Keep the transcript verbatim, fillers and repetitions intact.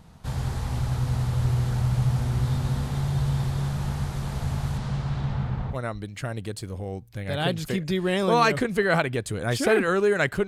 When I've been trying to get to the whole thing. And I, I just keep derailing. Well, you. I couldn't figure out how to get to it. And sure. I said it earlier and I couldn't